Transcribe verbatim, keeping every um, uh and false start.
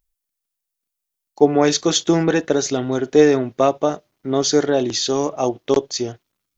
Como es costumbre tras la muerte de un papa, no se realizó autopsia.